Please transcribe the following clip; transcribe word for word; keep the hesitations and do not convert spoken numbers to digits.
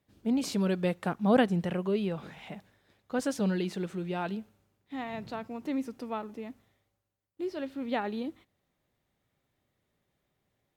Benissimo Rebecca, ma ora ti interrogo io. Eh, cosa sono le isole fluviali? Eh, Giacomo, te mi sottovaluti. Le isole fluviali